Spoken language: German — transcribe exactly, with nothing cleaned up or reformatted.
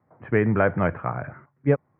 Schweden bleibt neutral. Wir